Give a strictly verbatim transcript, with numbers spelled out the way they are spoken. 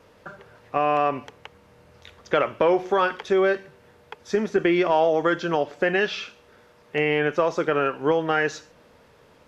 Um, it's got a bow front to it. Seems to be all original finish, and it's also got a real nice